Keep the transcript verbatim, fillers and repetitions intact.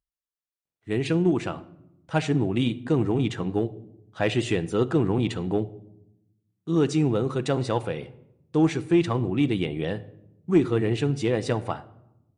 人生路上，他是努力更容易成功，还是选择更容易成功？鄂靖文和张小斐都是非常努力的演员，为何人生截然相反？